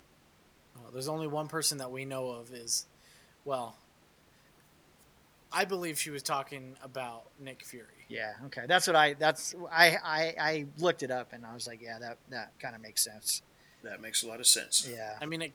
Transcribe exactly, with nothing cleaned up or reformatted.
Well, there's only one person that we know of is, well, I believe she was talking about Nick Fury. Yeah. Okay. That's what I, that's, I, I, I looked it up and I was like, yeah, that, that kind of makes sense. That makes a lot of sense. Yeah. I mean, it,